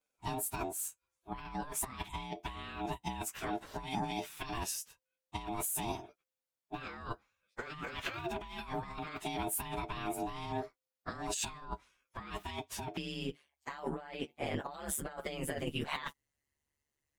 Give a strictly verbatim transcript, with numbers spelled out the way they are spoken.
instance, where it looks like a band is completely finished in the scene. Now, I have kind of debated whether or not to even say the band's name on the show, but I think to be outright and honest about things, I think you have